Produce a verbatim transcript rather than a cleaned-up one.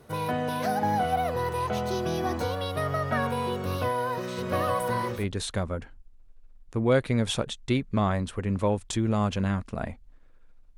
Be discovered. The working of such deep minds would involve too large an outlay.